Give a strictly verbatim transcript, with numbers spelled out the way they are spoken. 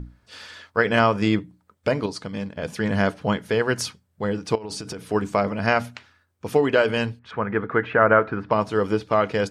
Right now, the Bengals come in at three and a half point favorites, where the total sits at forty-five and a half. Before we dive in, just want to give a quick shout out to the sponsor of this podcast,